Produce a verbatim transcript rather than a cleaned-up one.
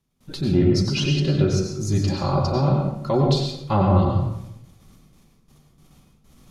Lebensgeschichte des Siddhartha Gautama.